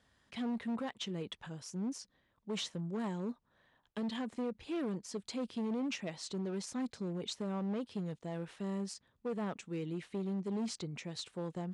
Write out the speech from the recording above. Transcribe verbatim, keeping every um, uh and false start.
can congratulate persons, wish them well, and have the appearance of taking an interest in the recital which they are making of their affairs without really feeling the least interest for them.